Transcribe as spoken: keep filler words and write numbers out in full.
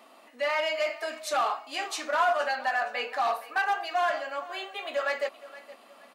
Bene, detto ciò, io ci provo ad andare a Bake Off, ma non mi vogliono, quindi mi dovete...